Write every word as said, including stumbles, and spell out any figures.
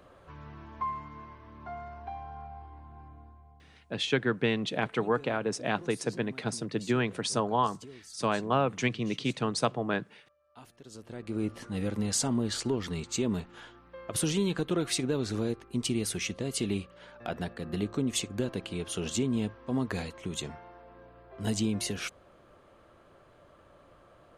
A sugar binge after workout, as athletes have been accustomed to doing for so long. So I love drinking the ketone supplement. Автор затрагивает, наверное, самые сложные темы, обсуждение которых всегда вызывает интерес у читателей, однако далеко не всегда такие обсуждения помогают людям. Надеемся, что